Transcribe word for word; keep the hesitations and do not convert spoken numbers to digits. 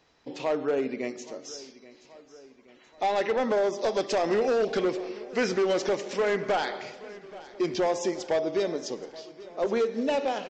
tirade against us. And I can remember at the time we were all kind of visibly almost kind of thrown back into our seats by the vehemence of it. Uh, we had never